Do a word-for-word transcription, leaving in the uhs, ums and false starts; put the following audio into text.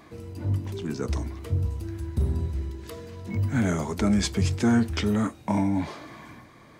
Je vais les attendre. Alors, dernier spectacle en